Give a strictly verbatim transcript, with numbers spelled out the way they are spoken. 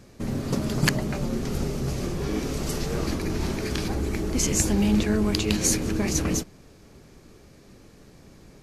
This is the manger where Jesus Christ was